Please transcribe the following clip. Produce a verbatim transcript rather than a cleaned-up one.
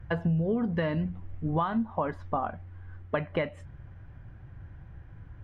has more than one horsepower, but gets